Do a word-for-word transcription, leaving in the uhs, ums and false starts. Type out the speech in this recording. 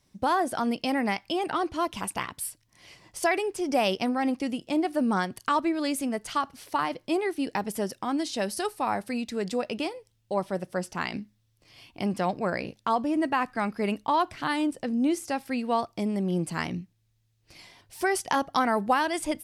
buzz on the internet and on podcast apps. Starting today and running through the end of the month, I'll be releasing the top five interview episodes on the show so far for you to enjoy again or for the first time. And don't worry, I'll be in the background creating all kinds of new stuff for you all in the meantime. First up on our Wildest Hits